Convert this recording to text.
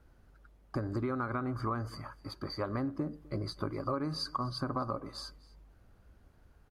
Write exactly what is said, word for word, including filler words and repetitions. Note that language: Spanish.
Tendría una gran influencia, especialmente en historiadores conservadores.